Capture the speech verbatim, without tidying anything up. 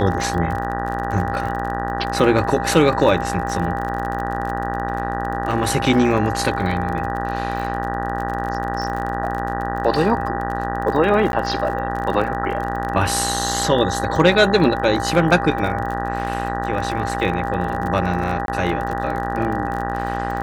そうですね。なんか、それがこ、それが怖いですね。その、あんま責任は持ちたくないので。程よく、程よい立場で程よくやる。まあ、そうですね。これがでもなんか一番楽な気はしますけどね。このバナナ会話とかが。うん